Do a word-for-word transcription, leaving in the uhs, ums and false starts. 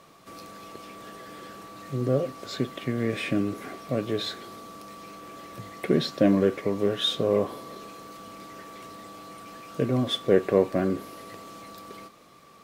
In that situation, I just twist them a little bit so they don't split open.